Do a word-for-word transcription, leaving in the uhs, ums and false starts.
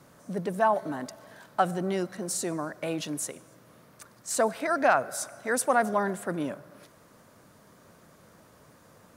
the development of the new consumer agency. So here goes. Here's what I've learned from you.